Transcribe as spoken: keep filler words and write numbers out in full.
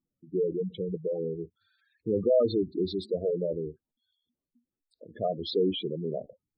good and turn the ball over. You know, Gaza is just a whole other conversation. I mean, I,